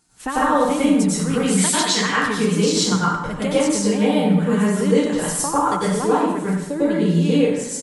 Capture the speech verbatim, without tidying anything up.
Foul thing to bring such an accusation up against a man who has lived a spotless life for thirty years.